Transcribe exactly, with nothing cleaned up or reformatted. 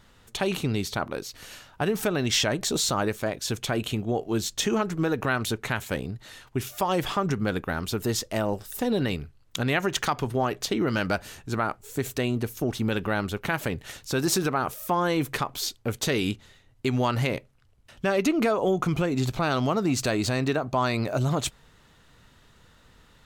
taking these tablets, I didn't feel any shakes or side effects of taking what was two hundred milligrams of caffeine with five hundred milligrams of this L-theanine. And the average cup of white tea, remember, is about fifteen to forty milligrams of caffeine. So this is about five cups of tea in one hit. Now, it didn't go all completely to plan. On one of these days, I ended up buying a large